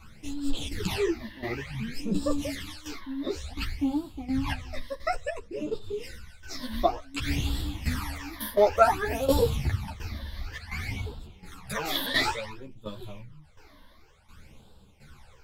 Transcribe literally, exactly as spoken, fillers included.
Fuck. What the hell?